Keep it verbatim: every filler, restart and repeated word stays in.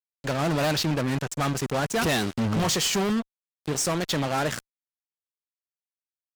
גרם למלא אנשים לדמיין את עצמם בסיטואציה, כן. כמו ששום פרסומת שמראה לך